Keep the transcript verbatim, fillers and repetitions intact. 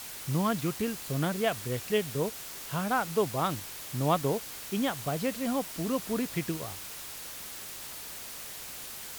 ᱱᱚᱶᱟ ᱡᱚᱴᱤᱞ ᱥᱳᱱᱟ ᱨᱮᱭᱟᱜ ᱵᱨᱮᱥᱞᱮᱴ ᱫᱚ ᱦᱟᱦᱟᱲᱟᱜ ᱫᱚ ᱵᱟᱝ, ᱱᱚᱶᱟ ᱫᱚ ᱤᱧᱟᱹᱜ ᱵᱟᱡᱮᱴ ᱨᱮᱦᱚᱸ ᱯᱩᱨᱟᱹ ᱯᱩᱨᱤ ᱯᱷᱤᱴᱚᱜᱼᱟ ᱾